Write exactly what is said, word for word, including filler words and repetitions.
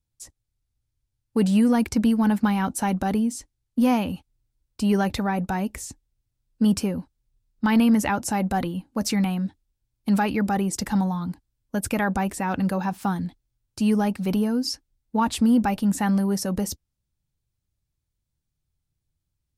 Would you like to be one of my outside buddies? Yay! Do you like to ride bikes? Me too. My name is Outside Buddy. What's your name? Invite your buddies to come along. Let's get our bikes out and go have fun. Do you like videos? Watch me biking San Luis Obispo.